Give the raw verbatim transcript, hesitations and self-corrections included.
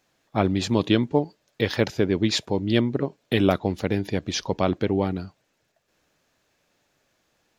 Al mismo tiempo, ejerce de obispo miembro en la Conferencia Episcopal Peruana.